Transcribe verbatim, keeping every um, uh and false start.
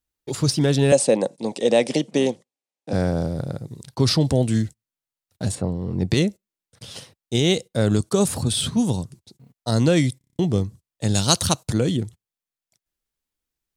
Il faut s'imaginer la scène. Donc, elle est agrippée, euh, cochon pendu à son épée, et euh, le coffre s'ouvre, un œil tombe, elle rattrape l'œil,